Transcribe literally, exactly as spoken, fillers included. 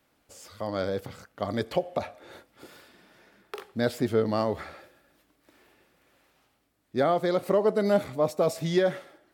Das kann man einfach gar nicht toppen. Merci vielmals. Ja, vielleicht fragt ihr euch, was das hier